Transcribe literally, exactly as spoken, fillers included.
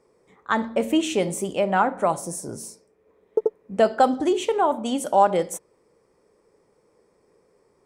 and efficiency in our processes. The completion of these audits